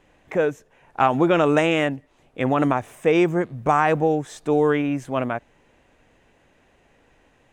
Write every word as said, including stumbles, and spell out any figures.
because um, we're going to land in one of my favorite Bible stories, one of my